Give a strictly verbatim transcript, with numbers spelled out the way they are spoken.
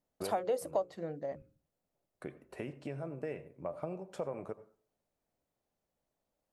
잘 됐을 것 같으는데. 그 돼 있긴 한데 막 한국처럼 그